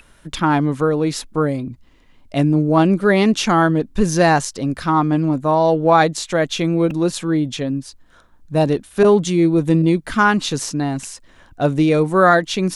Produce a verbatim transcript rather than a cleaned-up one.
time of early spring, and the one grand charm it possessed in common with all wide-stretching woodless regions, that it filled you with a new consciousness of the overarching